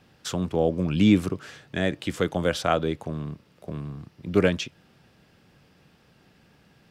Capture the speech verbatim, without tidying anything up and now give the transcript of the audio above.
assunto ou algum livro, né, que foi conversado aí com, com, durante